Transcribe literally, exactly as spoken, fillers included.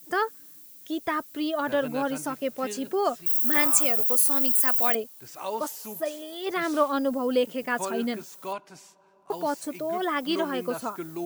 त किताब pre order गरिसकेपछि पो मान्छेहरूको समीक्षा पढे। कसैले राम्रो अनुभव लेखेका छैनन्। पछुतो लागिरहेको छ।